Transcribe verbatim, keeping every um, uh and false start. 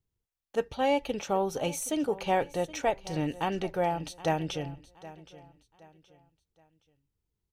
The player controls a single character trapped in an underground dungeon.